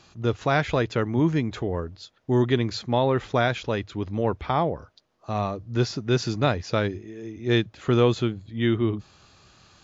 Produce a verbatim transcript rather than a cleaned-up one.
the flashlights are moving towards, where we're getting smaller flashlights with more power. Uh, this this is nice. I it for those of you who